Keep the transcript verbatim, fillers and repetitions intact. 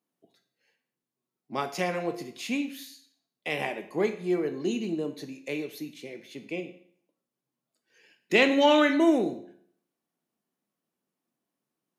Montana went to the Chiefs and had a great year in leading them to the A F C Championship game. Then Warren Moon